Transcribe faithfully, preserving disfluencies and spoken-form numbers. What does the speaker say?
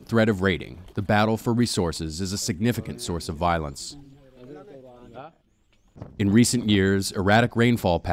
threat of raiding, the battle for resources is a significant source of violence. In recent years, erratic rainfall patterns